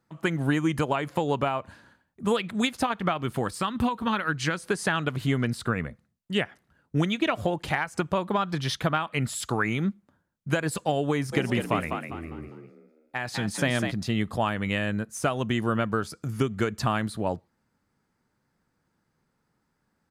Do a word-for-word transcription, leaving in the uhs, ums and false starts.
something really delightful about, like we've talked about before, some Pokemon are just the sound of a human screaming. Yeah. When you get a whole cast of Pokemon to just come out and scream, that is always going to be funny. funny. funny. Ash and Sam, Sam continue climbing in. Celebi remembers the good times while